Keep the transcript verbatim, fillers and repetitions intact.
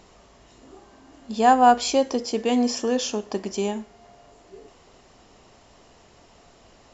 я вообще то тебя не слышу ты где